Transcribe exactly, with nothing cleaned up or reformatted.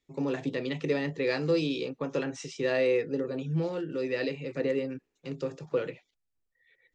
como las vitaminas que te van entregando y en cuanto a las necesidades del organismo, lo ideal es, es variar en, en todos estos colores.